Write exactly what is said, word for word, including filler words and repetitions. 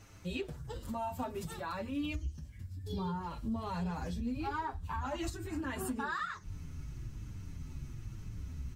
Ma familjarii, ma marajli. A jeszcze w Ignacii.